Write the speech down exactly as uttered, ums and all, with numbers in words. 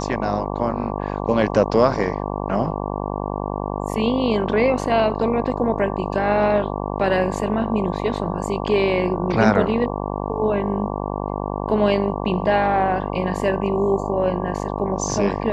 relacionado con, con el tatuaje, ¿no? Sí, en re, o sea, todo el rato es como practicar para ser más minuciosos. Así que mi tiempo Claro. libre o en, como en pintar, en hacer dibujo, en hacer como cosas más Sí.